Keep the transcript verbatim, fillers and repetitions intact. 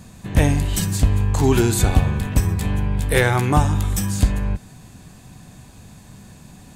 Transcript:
Echt coole Sau. Er macht